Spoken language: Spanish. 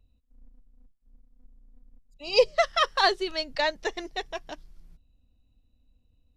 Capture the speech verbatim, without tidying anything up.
Sí, sí me encantan.